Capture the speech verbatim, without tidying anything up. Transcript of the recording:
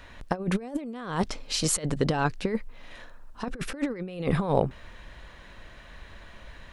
"I would rather not," she said to the doctor. "I prefer to remain at home."